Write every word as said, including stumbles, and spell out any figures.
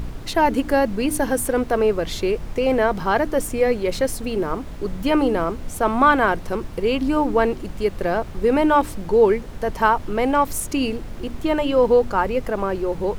षाधिक द्विसहस्रं तमे वर्षे तेन भारतस्य यशस्विनाम् उद्यमिनां सम्मानार्थं रेडियो ओन् इत्यत्र विमेन् आफ् गोल्ड् तथा मेन् आफ् स्टील् इत्यनयोः कार्यक्रमयोः